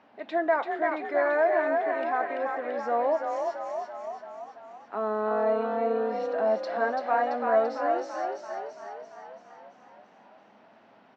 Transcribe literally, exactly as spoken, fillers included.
It turned out pretty good. I'm pretty happy with the results. I used a ton of I M roses.